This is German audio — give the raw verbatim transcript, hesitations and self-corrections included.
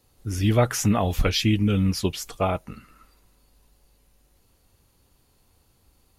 Sie wachsen auf verschiedenen Substraten.